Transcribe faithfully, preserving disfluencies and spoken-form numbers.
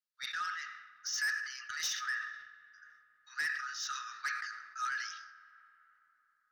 "We don't," said the Englishman, who had also awakened early.